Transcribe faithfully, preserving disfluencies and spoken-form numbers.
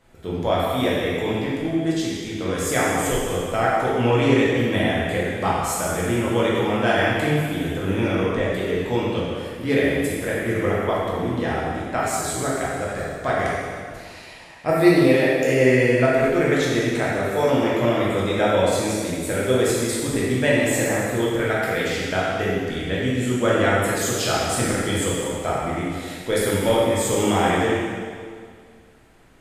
Un po' a Fiat e ai conti pubblici, il titolo è "Siamo sotto attacco, morire di Merkel, basta". Berlino vuole comandare anche in Fiat, l'Unione Europea chiede il conto di Renzi, tre virgola quattro miliardi, tasse sulla casa per pagare. Avvenire, eh, l'apertura invece dedicata al forum economico di Davos in Svizzera, dove si discute di benessere anche oltre la crescita del P I B, di disuguaglianze sociali sempre più insopportabili. Questo è un po' il sommario del